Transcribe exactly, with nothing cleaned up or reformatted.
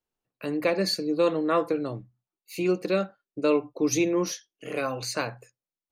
Encara se li dóna un altre nom: filtre del cosinus realçat.